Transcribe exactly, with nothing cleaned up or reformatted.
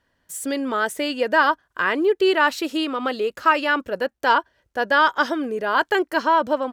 अस्मिन् मासे यदा आन्यूटिराशिः मम लेखायां प्रदत्ता तदा अहं निरातङ्कः अभवम्।